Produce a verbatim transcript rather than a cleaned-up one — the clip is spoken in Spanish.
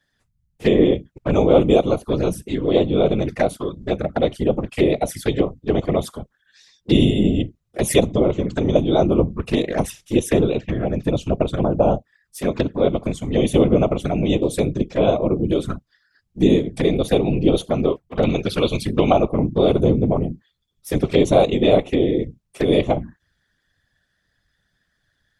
que, bueno, voy a olvidar las cosas y voy a ayudar en el caso de atrapar a Kira porque así soy yo, yo me conozco. Y es cierto, al final termina ayudándolo porque así es él, él generalmente no es una persona malvada, sino que el poder lo consumió y se vuelve una persona muy egocéntrica, orgullosa, de, queriendo ser un dios cuando realmente solo es un simple humano con un poder de un demonio. Siento que esa idea que, que deja